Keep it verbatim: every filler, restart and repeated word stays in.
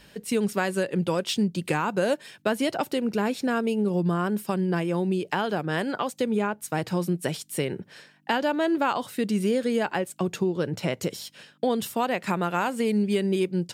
beziehungsweise im Deutschen Die Gabe, basiert auf dem gleichnamigen Roman von Naomi Alderman aus dem Jahr zweitausendsechzehn. Alderman war auch für die Serie als Autorin tätig. Und vor der Kamera sehen wir neben